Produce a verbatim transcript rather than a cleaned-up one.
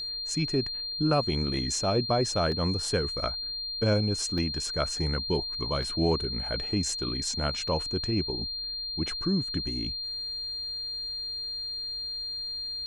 seated lovingly side by side on the sofa, earnestly discussing a book the Vice Warden had hastily snatched off the table, which proved to be